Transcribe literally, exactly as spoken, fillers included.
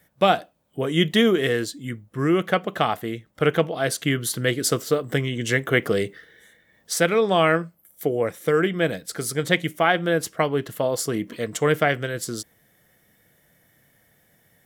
But what you do is you brew a cup of coffee, put a couple ice cubes to make it so it's something you can drink quickly, set an alarm for thirty minutes, because it's going to take you five minutes probably to fall asleep, and twenty-five minutes is